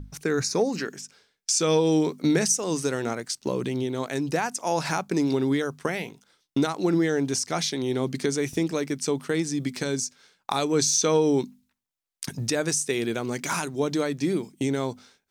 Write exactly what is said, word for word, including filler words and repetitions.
their soldiers. So missiles that are not exploding, you know, and that's all happening when we are praying, not when we are in discussion, you know, because I think like it's so crazy because I was so devastated. I'm like, God, what do I do? You know,